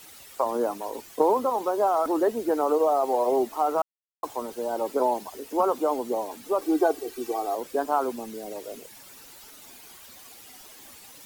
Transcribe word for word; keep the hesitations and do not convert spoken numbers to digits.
ဆောင်ရမှာဘုံတော့ဘက်ကအခုလက်ရှိကျွန်တော်တို့ကဟိုဖားစားခုနှစ်ဆယ်ကတော့ပြောင်းအောင်ပါလေသူကတော့ပြောင်းကိုပြောင်းအောင်သူကပြိုကျပြည့်စုံသွားတာကိုပြန်ထားလို့မမြင်ရတော့ပဲ